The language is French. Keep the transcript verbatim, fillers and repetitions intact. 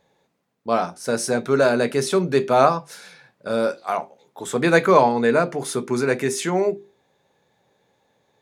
Voilà, ça c'est un peu la, la question de départ. Euh, alors, qu'on soit bien d'accord, on est là pour se poser la question